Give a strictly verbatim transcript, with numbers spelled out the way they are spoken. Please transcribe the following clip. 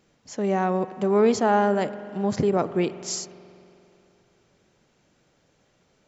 So yeah, the worries are like mostly about grades.